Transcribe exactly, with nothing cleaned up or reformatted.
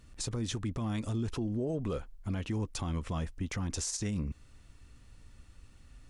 Suppose you'll be buying a little warbler and at your time of life be trying to sing.